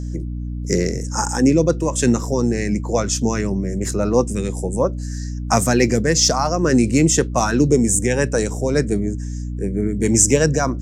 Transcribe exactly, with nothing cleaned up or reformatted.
אני לא בטוח שנכון לקרוא על שמו היום מכללות ורחובות, אבל לגבי שאר המנהיגים שפעלו במסגרת היכולת ובמסגרת גם